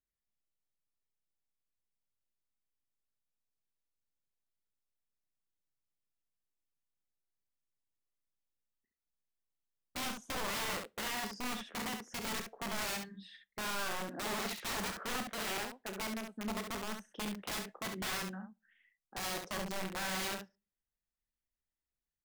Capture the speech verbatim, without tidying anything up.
Isso é, é, são os produtos coreanos que a espada comprou, pegamos numa nova skincare coreana, uh, estamos a ver